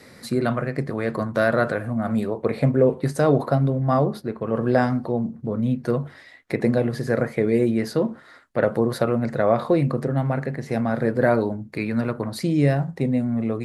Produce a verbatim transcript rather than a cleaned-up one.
Sí, la marca que te voy a contar a través de un amigo. Por ejemplo, yo estaba buscando un mouse de color blanco, bonito, que tenga luces R G B y eso, para poder usarlo en el trabajo y encontré una marca que se llama Red Dragon, que yo no la conocía, tiene un logo